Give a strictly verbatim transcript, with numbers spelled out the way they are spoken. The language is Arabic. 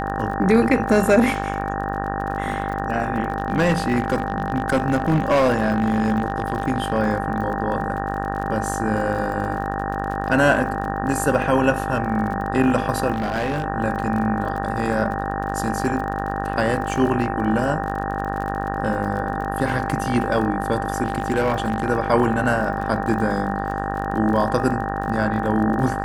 دي وجهة نظري. يعني ماشي، قد قد نكون اه يعني متفقين شوية في الموضوع ده، بس آه انا لسه بحاول افهم ايه اللي حصل معايا، لكن هي سلسلة حياة شغلي كلها آه في حاجات كتير قوي، فيها تفاصيل كتير قوي، عشان كده بحاول ان انا احددها يعني. واعتقد يعني لو قلت